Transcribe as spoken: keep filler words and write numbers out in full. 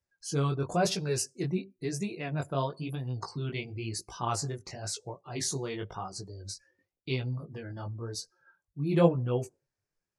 So the question is, is the, is the N F L even including these positive tests or isolated positives in their numbers? We don't know.